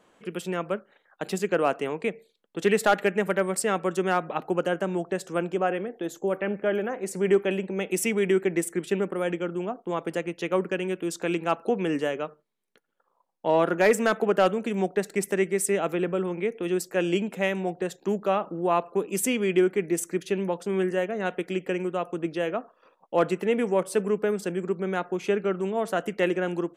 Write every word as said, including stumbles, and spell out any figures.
Preparation यहाँ पर अच्छे से करवाते हैं। ओके, तो चलिए स्टार्ट करते हैं फटाफट से। यहाँ पर जो मैं आप, आपको बता रहा था मॉक टेस्ट वन के बारे में, तो इसको अटेम्प्ट कर लेना। इस वीडियो का लिंक मैं इसी वीडियो के डिस्क्रिप्शन में प्रोवाइड कर दूंगा, तो वहां पे जाके चेकआउट करेंगे तो इसका लिंक आपको मिल जाएगा। और गाइज मैं आपको बता दूं कि मॉक टेस्ट किस तरीके से अवेलेबल होंगे, तो जो इसका लिंक है मॉक टेस्ट टू का वो आपको इसी वीडियो के डिस्क्रिप्शन बॉक्स में मिल जाएगा। यहाँ पे क्लिक करेंगे तो आपको दिख जाएगा, और जितने भी व्हाट्सएप ग्रुप है उन सभी ग्रुप में मैं आपको शेयर कर दूंगा, और साथ ही टेलीग्राम ग्रुप